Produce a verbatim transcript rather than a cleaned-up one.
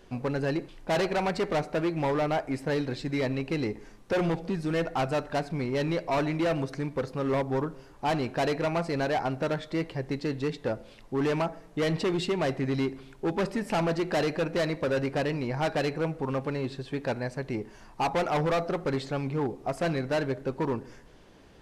संपन्न झाली। कार्यक्रमाचे प्रास्ताविक मौलाना इस्राईल रशिदी यांनी केले, तर मुफ्ती जुनेद आझाद कासमी यांनी all India Muslim personal law board आणि कार्यक्रमास येणाऱ्या आंतरराष्ट्रीय ख्यातीचे ज्येष्ठ उलेमा यांच्याविषयी माहिती दिली। उपस्थित सामाजिक कार्यकर्ते आणि पदाधिकाऱ्यांनी हा कार्यक्रम पूर्णपणे यशस्वी करण्यासाठी आपण अहोरात्र परिश्रम घेऊ असा निर्धार व्यक्त करून